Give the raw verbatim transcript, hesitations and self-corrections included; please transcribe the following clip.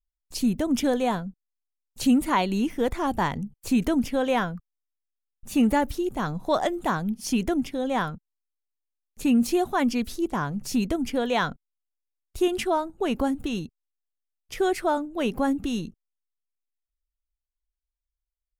启动车辆，请踩离合踏板启动车辆，请在 P 档或 N 档启动车辆，请切换至 P 档启动车辆。天窗未关闭，车窗未关闭。